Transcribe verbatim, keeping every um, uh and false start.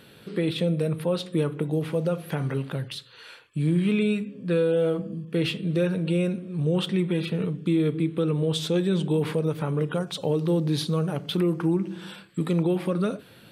Patient, then first we have to go for the femoral cuts. Usually the patient, then again mostly patient people, most surgeons go for the femoral cuts, although this is not absolute rule. You can go for the